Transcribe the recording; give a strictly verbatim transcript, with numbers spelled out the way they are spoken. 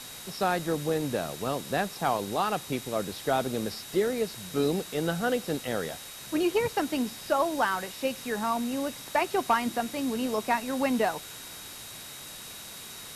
inside your window. Well, that's how a lot of people are describing a mysterious boom in the Huntington area. When you hear something so loud it shakes your home, you expect you'll find something when you look out your window.